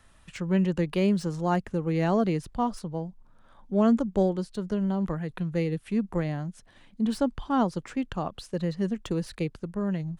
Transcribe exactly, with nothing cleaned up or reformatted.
to render their games as like the reality as possible, one of the boldest of their number had conveyed a few brands into some piles of treetops that had hitherto escaped the burning.